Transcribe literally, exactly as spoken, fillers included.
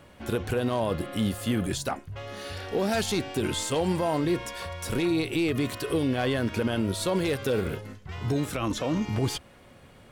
entreprenad i Fjugesta. Och här sitter som vanligt tre evigt unga gentlemän som heter Bo Fransson, Bo